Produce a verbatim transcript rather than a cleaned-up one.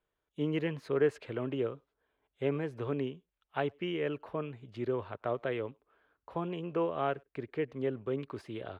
ᱤᱧᱨᱮᱱ ᱥᱚᱨᱮᱥ ᱠᱷᱮᱞᱳᱰᱤᱭᱟᱹ M S Dhoni I P L ᱠᱷᱚᱱ ᱡᱤᱨᱟᱹᱣ ᱦᱟᱛᱟᱣ ᱛᱟᱭᱚᱢ ᱠᱷᱚᱱ ᱤᱧ ᱫᱚ ᱟᱨ ᱠᱨᱤᱠᱮᱴ ᱧᱮᱞ ᱵᱟᱹᱧ ᱠᱩᱥᱤᱭᱟᱜᱼᱟ ᱾